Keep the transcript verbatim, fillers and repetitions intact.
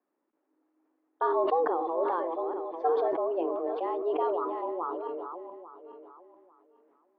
八號風球好大，深水埗營盤街依家橫風橫雨。